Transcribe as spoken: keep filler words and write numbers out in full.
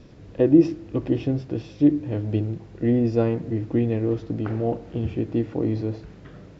at these locations the strip have been redesigned with green arrows to be more intuitive for users